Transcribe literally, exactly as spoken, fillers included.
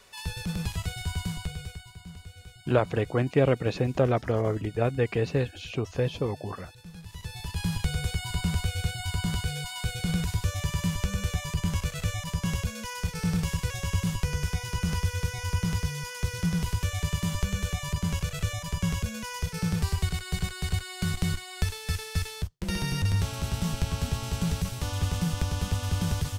La frecuencia representa la probabilidad de que ese suceso ocurra.